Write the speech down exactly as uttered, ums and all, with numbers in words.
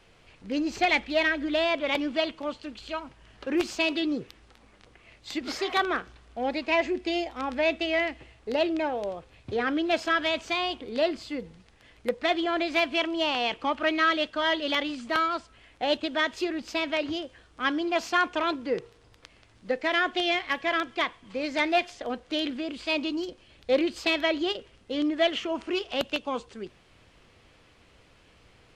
bénissait la pierre angulaire de la nouvelle construction rue Saint-Denis. Subséquemment, ont été ajoutées en vingt et un l'aile nord et en mille neuf cent vingt-cinq l'aile sud. Le pavillon des infirmières, comprenant l'école et la résidence, a été bâti rue de Saint-Vallier en mille neuf cent trente-deux. De quarante et un à quarante-quatre, des annexes ont été élevées rue Saint-Denis et rue de Saint-Vallier et une nouvelle chaufferie a été construite.